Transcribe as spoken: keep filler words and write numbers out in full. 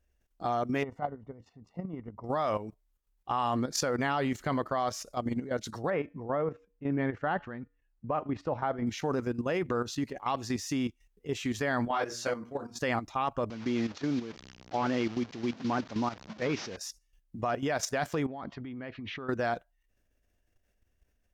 uh, manufacturing to continue to grow. Um, so now you've come across, I mean, that's great growth in manufacturing, but we still having shortage in labor. So you can obviously see issues there and why it's so important to stay on top of and be in tune with on a week to week, month to month basis. But yes, definitely want to be making sure that